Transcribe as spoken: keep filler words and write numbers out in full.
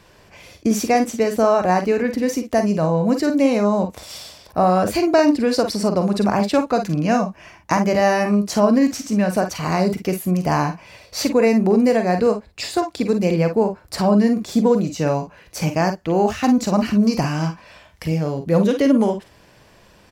이 시간 집에서 라디오를 들을 수 있다니 너무 좋네요. 어, 생방 들을 수 없어서 너무 좀 아쉬웠거든요. 아내랑 전을 치지면서 잘 듣겠습니다. 시골엔 못 내려가도 추석 기분 내려고 전은 기본이죠. 제가 또 한 전 합니다. 그래요. 명절 때는 뭐